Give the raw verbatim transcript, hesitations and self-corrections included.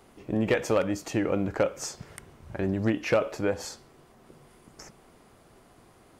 and you get to like these two undercuts, and then you reach up to this